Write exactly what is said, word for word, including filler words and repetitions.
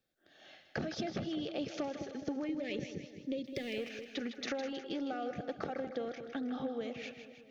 Collodd hi ei ffordd ddwywaith neu dair drwy droi i lawr y coridor anghywir.